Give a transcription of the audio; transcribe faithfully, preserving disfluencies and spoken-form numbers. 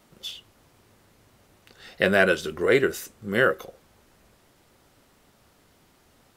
And that is the greater th- miracle.